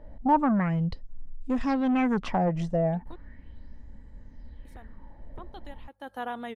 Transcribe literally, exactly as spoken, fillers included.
Never mind. You have another charge there. فانتظر حتى ترى ما